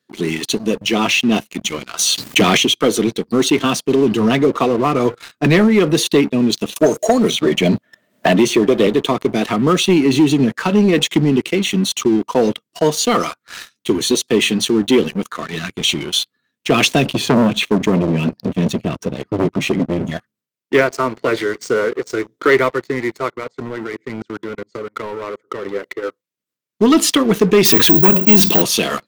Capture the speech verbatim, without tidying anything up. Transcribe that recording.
pleased that Josh Neff could join us. Josh is president of Mercy Hospital in Durango, Colorado, an area of the state known as the Four Corners region, and he's here today to talk about how Mercy is using a cutting-edge communications tool called Pulsera to assist patients who are dealing with cardiac issues. Josh, thank you so much for joining me on Advancing Health today. Really appreciate you being here. Yeah, Tom, pleasure. It's a, it's a great opportunity to talk about some really great things we're doing in Southern Colorado for cardiac care. Well, let's start with the basics. What is Pulsera?